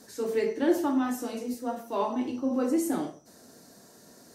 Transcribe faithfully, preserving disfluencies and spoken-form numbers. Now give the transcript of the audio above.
sofrer transformações em sua forma e composição.